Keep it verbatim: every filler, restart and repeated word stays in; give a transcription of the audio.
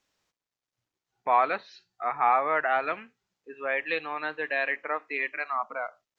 Paulus, a Harvard alum, is widely known as the director of theatre and opera.